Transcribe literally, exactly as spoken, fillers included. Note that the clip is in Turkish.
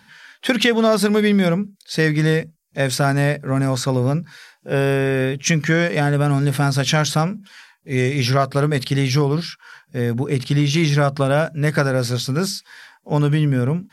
Türkiye buna hazır mı bilmiyorum. Sevgili efsane Ronnie O'Sullivan. E, çünkü yani ben OnlyFans açarsam e, icraatlarım etkileyici olur. E, bu etkileyici icraatlara ne kadar hazırsınız onu bilmiyorum.